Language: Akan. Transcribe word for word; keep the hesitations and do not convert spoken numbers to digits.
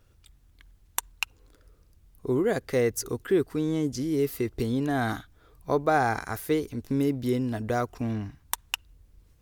Owura Kurt Okraku nye G F A panyin a ɔbaa afe mpem abien na do akron.